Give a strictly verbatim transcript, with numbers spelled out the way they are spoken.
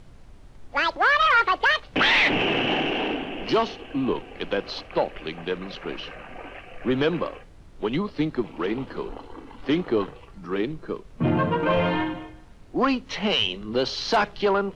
Like water off a duck? Just look at that startling demonstration. Remember, when you think of raincoat, think of Draincoat. Retain the succulent